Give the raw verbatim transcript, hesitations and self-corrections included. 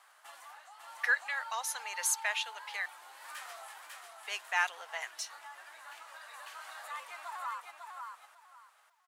Gertner also made a special appearance in the Big Battle event.